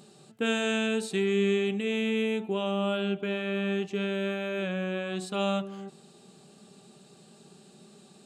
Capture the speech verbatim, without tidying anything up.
de sin igual belleza,